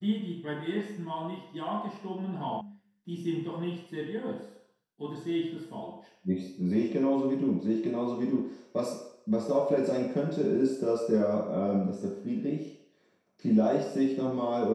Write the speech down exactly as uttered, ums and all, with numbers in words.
Die, die beim ersten Mal nicht Ja gestimmt haben, die sind doch nicht seriös. Oder sehe ich das falsch? Ich, sehe ich genauso wie du. Sehe ich genauso wie du. Was, was da auch vielleicht sein könnte, ist, dass der, ähm, dass der Friedrich vielleicht sich nochmal